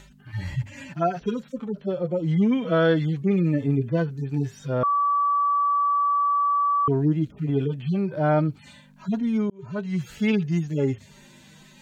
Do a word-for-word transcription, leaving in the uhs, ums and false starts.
Uh, so let's talk about uh, about you. Uh, you've been in, in the gas business. Uh, you're really truly a legend. Um, how do you how do you feel these days?